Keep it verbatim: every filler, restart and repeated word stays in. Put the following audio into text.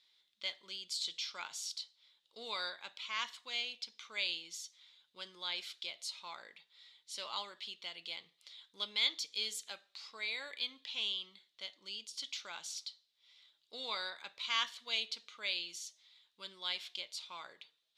that leads to trust, or a pathway to praise when life gets hard. So I'll repeat that again. Lament is a prayer in pain that leads to trust, or a pathway to praise when life gets hard.